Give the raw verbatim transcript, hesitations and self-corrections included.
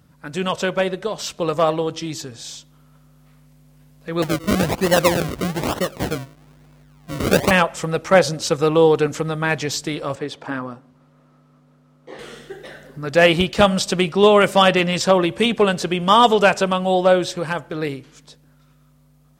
and do not obey the gospel of our Lord Jesus. They will be punished in everlasting destruction, put out from the presence of the Lord and from the majesty of his power. On the day he comes to be glorified in his holy people and to be marveled at among all those who have believed,